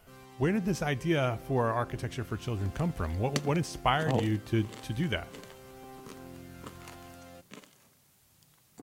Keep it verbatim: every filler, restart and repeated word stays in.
Where did this idea for architecture for children come from? What, what inspired oh. you to, to do that?